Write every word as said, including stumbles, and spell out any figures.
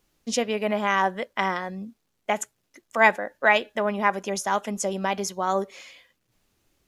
relationship you're going to have um, that's forever, right? The one you have with yourself. And so you might as well